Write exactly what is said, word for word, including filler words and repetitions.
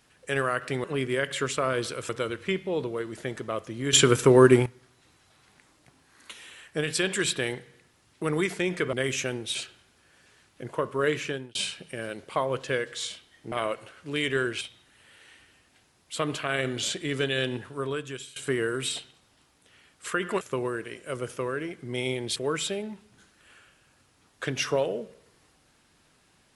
interacting with the exercise of with other people, the way we think about the use of authority. And it's interesting, when we think about nations and corporations and politics, about leaders, sometimes even in religious spheres, frequent authority of authority means forcing, control,